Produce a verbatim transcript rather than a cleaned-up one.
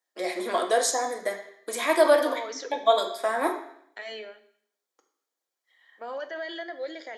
يعني ما اقدرش اعمل ده، ودي حاجه برضو ما هو بحسها يسرق. غلط، فاهمه؟ ايوه، ما هو ده بقى اللي انا بقولك